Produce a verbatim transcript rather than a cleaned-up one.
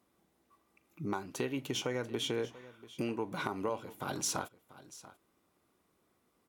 منطقی که شاید بشه اون رو به همراه فلسفه